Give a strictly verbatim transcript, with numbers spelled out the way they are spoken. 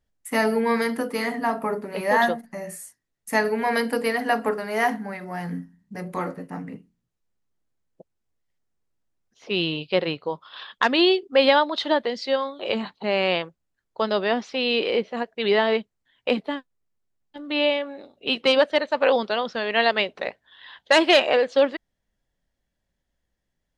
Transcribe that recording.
Si algún momento tienes la Te oportunidad, escucho. es, si algún momento tienes la oportunidad, es muy bueno. Deporte también. Sí, qué rico. A mí me llama mucho la atención este, cuando veo así esas actividades. Están bien, y te iba a hacer esa pregunta, ¿no? Se me vino a la mente. ¿Sabes qué? El surf